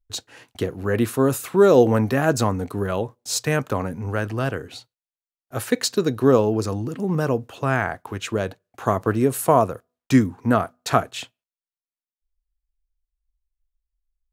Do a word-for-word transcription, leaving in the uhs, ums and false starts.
"Get ready for a thrill when Dad's on the grill," stamped on it in red letters. Affixed to the grill was a little metal plaque which read, "Property of Father. Do not touch."